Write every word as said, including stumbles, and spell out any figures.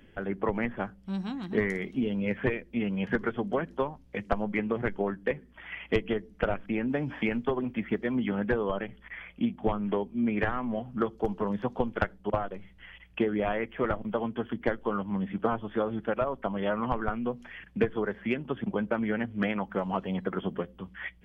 la ley promesa, uh-huh, uh-huh. Eh, y en ese y en ese presupuesto estamos viendo recortes eh, que trascienden ciento veintisiete millones de dólares, y cuando miramos los compromisos contractuales que había hecho la Junta de Control Fiscal con los municipios asociados y federados, estamos ya nos hablando de sobre ciento cincuenta millones menos que vamos a tener en este presupuesto.